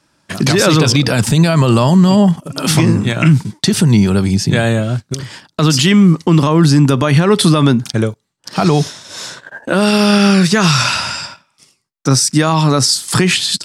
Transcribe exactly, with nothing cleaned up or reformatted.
Gab's nicht also, das Lied I Think I'm Alone Now von ja. Tiffany oder wie hieß sie? Ja, ja. Also Jim und Raoul sind dabei. Hallo zusammen. Hallo. Hallo. Äh, ja, das Jahr, das frisch